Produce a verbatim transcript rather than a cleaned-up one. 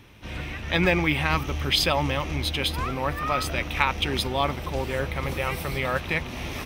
And then we have the Purcell Mountains just to the north of us that captures a lot of the cold air coming down from the Arctic.